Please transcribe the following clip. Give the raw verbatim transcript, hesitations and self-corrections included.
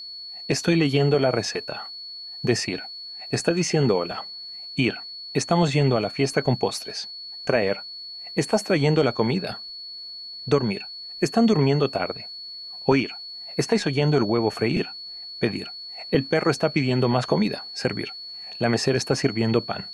Estoy leyendo la receta. Decir. Está diciendo hola. Ir. Estamos yendo a la fiesta con postres. Traer. Estás trayendo la comida. Dormir. Están durmiendo tarde. Oír. Estáis oyendo el huevo freír. Pedir. El perro está pidiendo más comida. Servir. La mesera está sirviendo pan.